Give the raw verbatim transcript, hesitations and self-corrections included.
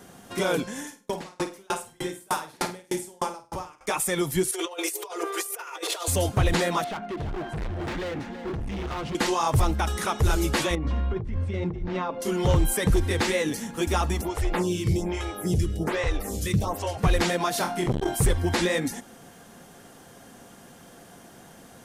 gueule. Combat de classe, puis les sages, les mecs ils sont à la barre. Car c'est le vieux selon l'histoire le plus sage. Les chansons pas les mêmes à chaque époque, c'est le problème. Petit, range-toi avant que t'attrapes la migraine. Petite fille indéniable, tout le monde sait que t'es belle. Regardez vos ennemis, minutes, ni de poubelle. Les temps sont pas les mêmes à chaque époque, c'est le problème.